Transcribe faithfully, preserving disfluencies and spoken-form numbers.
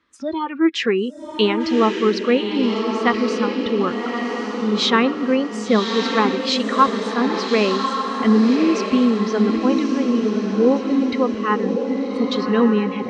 slid out of her tree, and, to Lovelore's great beauty, set herself to work. When the shining green silk was ready, she caught the sun's rays and the moon's beams on the point of her needle and wove them into a pattern such as no man had